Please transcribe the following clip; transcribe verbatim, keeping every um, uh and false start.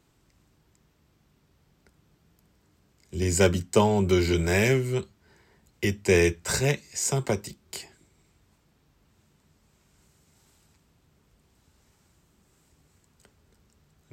Les habitants de Genève étaient très sympathiques.